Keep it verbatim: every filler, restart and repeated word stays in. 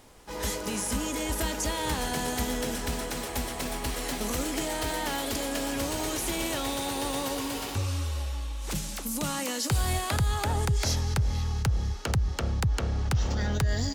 Voyage, voyage.